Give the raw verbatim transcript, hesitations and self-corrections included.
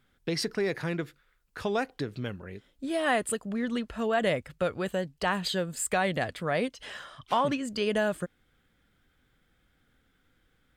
basically a kind of collective memory. Yeah, it's like weirdly poetic, but with a dash of Skynet, right? All these data for